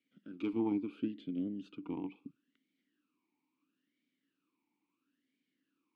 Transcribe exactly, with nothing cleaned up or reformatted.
and give away the feet and arms to God.